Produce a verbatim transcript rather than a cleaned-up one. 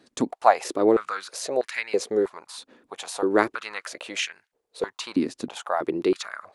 took place by one of those simultaneous movements which are so rapid in execution, so tedious to describe in detail.